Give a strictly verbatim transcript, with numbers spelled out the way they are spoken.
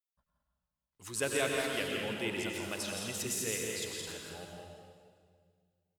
Vous avez appris à demander les informations nécessaires sur le traitement.